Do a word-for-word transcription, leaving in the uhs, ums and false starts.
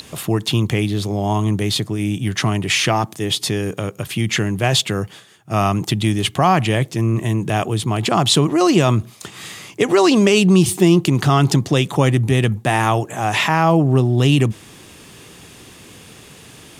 fourteen pages long, and basically you're trying to shop this to a, a future investor um, to do this project, and and that was my job. So it really um it really made me think and contemplate quite a bit about uh, how relatable